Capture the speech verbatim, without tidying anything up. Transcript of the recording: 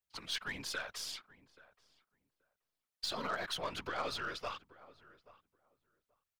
some screen sets. Sonar X one's browser is the